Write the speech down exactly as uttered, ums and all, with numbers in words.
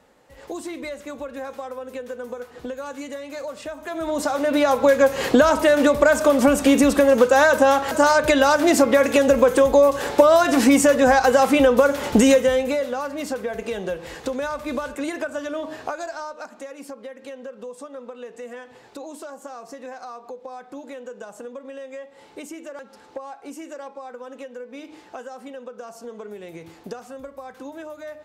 उसी बेस के ऊपर जो है पार्ट वन के अंदर नंबर लगा दिए जाएंगे। और शफकत महमूद साहब ने भी आपको एक लास्ट टाइम जो प्रेस कॉन्फ्रेंस की थी उसके अंदर बताया था था कि लाजमी सब्जेक्ट के अंदर बच्चों को पाँच फीसद जो है अजाफी नंबर दिए जाएंगे लाजमी सब्जेक्ट के अंदर। तो मैं आपकी बात क्लियर करता चलूँ, अगर आप अख्तियारी सब्जेक्ट के अंदर दो सौ नंबर लेते हैं तो उस हिसाब से जो है आपको पार्ट टू के अंदर दस नंबर मिलेंगे। इसी तरह इसी तरह पार्ट वन के अंदर भी अजाफी नंबर दस नंबर मिलेंगे। दस नंबर पार्ट टू में हो गए,